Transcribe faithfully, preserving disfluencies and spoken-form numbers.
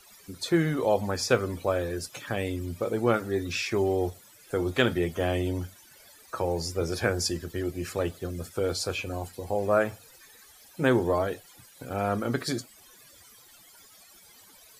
And two of my seven players came, but they weren't really sure if there was going to be a game, because there's a tendency for people to be flaky on the first session after the holiday. And they were right. Um, and because it's